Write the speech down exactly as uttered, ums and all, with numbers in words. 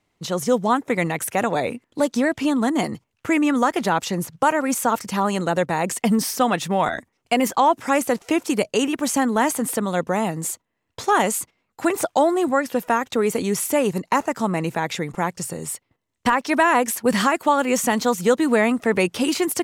you'll want for your next getaway, like European linen, premium luggage options, buttery soft Italian leather bags, and so much more. And is all priced at fifty to eighty percent less than similar brands. Plus, Quince only works with factories that use safe and ethical manufacturing practices. Pack your bags with high-quality essentials you'll be wearing for vacations to